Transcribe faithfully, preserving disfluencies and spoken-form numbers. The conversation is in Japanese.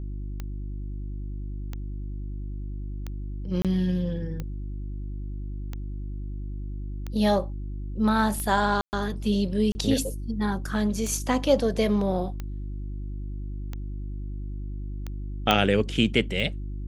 うーん。いや、まあさ、ディーブイ 気質な感じしたけど、でも、あれを聞いてて。